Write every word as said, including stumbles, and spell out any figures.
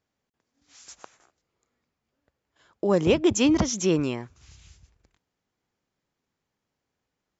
у олега день рождения